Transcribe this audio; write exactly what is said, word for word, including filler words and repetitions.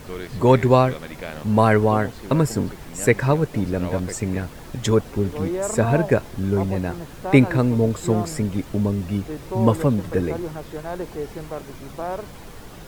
ꯒꯣꯗꯋꯥꯔ, ꯃꯥꯔꯋꯥꯔ ꯑꯃꯁꯨꯡ ꯁꯦꯈꯥꯋꯥꯇꯤ ꯂꯝꯗꯝꯁꯤꯡꯅ ꯖꯣꯙꯄꯨꯔꯒꯤ ꯁꯍꯔꯒ ꯂꯣꯏꯅꯅ ꯇꯤꯡꯈꯪ ꯃꯣꯡꯁꯣꯡꯁꯤꯡꯒꯤ ꯎꯃꯪꯒꯤ ꯃꯐꯝꯗꯨꯗ ꯂꯩ꯫